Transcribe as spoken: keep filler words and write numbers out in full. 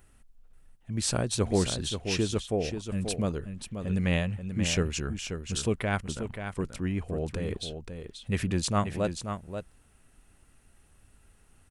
And besides the horses, she has a foal and its mother, and the man who serves her must look after them for three whole days. And if he does not let